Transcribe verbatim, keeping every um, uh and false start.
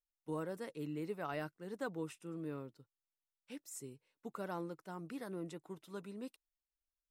Bu arada elleri ve ayakları da boş durmuyordu. Hepsi bu karanlıktan bir an önce kurtulabilmek